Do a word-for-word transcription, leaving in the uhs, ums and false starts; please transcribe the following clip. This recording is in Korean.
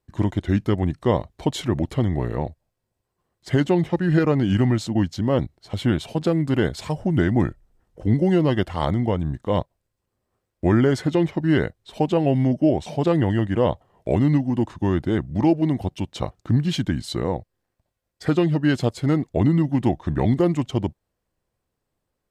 그렇게 돼 있다 보니까 터치를 못하는 거예요. 세정협의회라는 이름을 쓰고 있지만 사실 서장들의 사후 뇌물, 공공연하게 다 아는 거 아닙니까? 원래 세정협의회, 서장 업무고 서장 영역이라 어느 누구도 그거에 대해 물어보는 것조차 금기시돼 있어요. 세정협의회 자체는 어느 누구도 그 명단조차도